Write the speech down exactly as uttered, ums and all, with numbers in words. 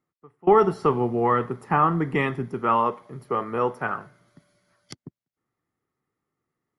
Before the Civil War, the town began to develop into a mill town.